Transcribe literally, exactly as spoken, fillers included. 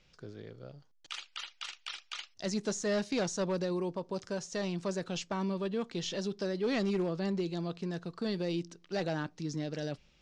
közével. Ez itt a Selfie, a Szabad Európa podcastja, én Fazekas Pálma vagyok, és ezúttal egy olyan író a vendégem, akinek a könyveit legalább tíz nyelvre le